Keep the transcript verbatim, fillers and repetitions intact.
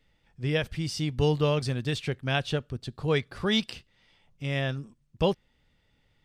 the F P C Bulldogs in a district matchup with Tocoi Creek, and both